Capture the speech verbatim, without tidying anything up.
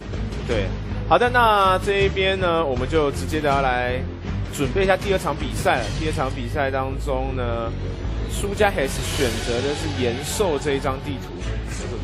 对，好的，那这一边呢，我们就直接的要来准备一下第二场比赛了。第二场比赛当中呢，输家还是选择的是延寿这一张地图。